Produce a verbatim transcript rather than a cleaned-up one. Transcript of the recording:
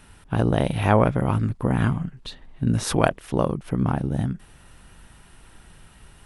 I lay, however, on the ground, and the sweat flowed from my limb.